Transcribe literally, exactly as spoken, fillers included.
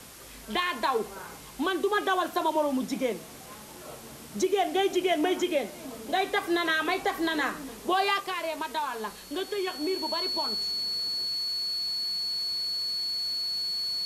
daa daw man duma dawal sama moroomu jigéen jigéen ngay jigéen may jigéen ngay taf nanaa may taf nanaa boo yaakaaree ma dawal la nga tëyax miir bu bari pont